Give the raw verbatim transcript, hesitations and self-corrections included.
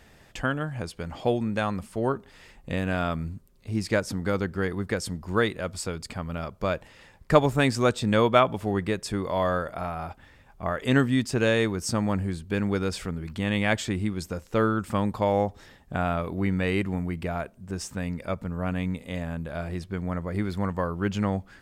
Turner has been holding down the fort, and um, he's got some other great, we've got some great episodes coming up. But a couple of things to let you know about before we get to our uh, our interview today with someone who's been with us from the beginning. Actually, he was the third phone call uh, we made when we got this thing up and running, and uh, he's been one of our, he was one of our original